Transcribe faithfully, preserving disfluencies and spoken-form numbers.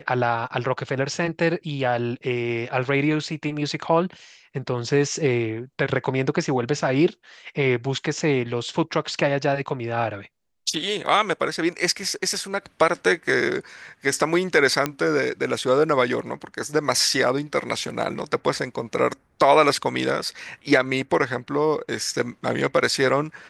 a la, al Rockefeller Center y al, eh, al Radio City Music Hall. Entonces, eh, te recomiendo que si vuelves a ir, eh, busques eh, los food trucks que hay allá de comida árabe. Sí, ah, me parece bien. Es que es- esa es una parte que, que está muy interesante de, de la ciudad de Nueva York, ¿no? Porque es demasiado internacional, ¿no? Te puedes encontrar todas las comidas y a mí, por ejemplo, este, a mí me parecieron